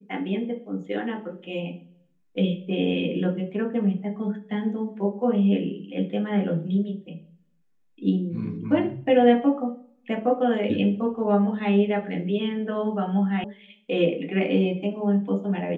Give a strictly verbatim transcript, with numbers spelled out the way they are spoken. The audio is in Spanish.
también te funciona porque este, lo que creo que me está costando un poco es el, el tema de los límites. Y bueno, Ujú. pero de a poco, de a poco, de, Sí. en poco vamos a ir aprendiendo, vamos a ir, eh, gra- eh, tengo un esposo maravilloso